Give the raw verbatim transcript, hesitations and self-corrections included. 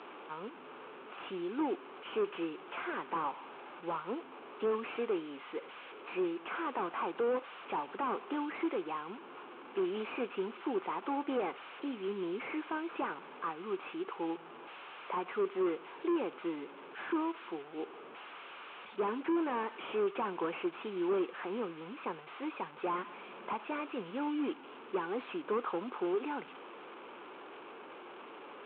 亡，歧路是指岔道，亡丢失的意思，指岔道太多，找不到丢失的羊，比喻事情复杂多变，易于迷失方向，而入歧途。它出自《列子·说服》。杨朱呢，是战国时期一位很有影响的思想家，他家境优裕，养了许多童仆料理。